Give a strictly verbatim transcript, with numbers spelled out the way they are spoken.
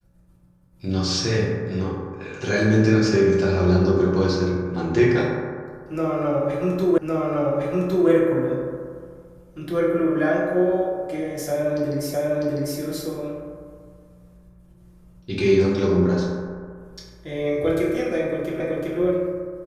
No sé, no, realmente no sé de qué estás hablando, pero puede ser manteca. No, no, es un tubo, no, no, es un tubérculo. Un tubérculo blanco que sabe muy delicioso, muy delicioso. ¿Y qué? ¿Y dónde lo compras? En cualquier tienda, en cualquier, en cualquier lugar.